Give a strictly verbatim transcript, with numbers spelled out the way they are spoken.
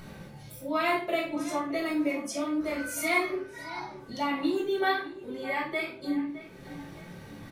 fue el precursor de la invención del cent, la mínima unidad de